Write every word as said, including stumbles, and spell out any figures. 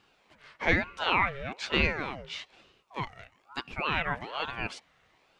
How dare you change the creator of the universe?